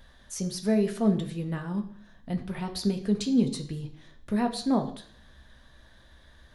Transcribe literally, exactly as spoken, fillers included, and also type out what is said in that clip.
Seems very fond of you now, and perhaps may continue to be, perhaps not.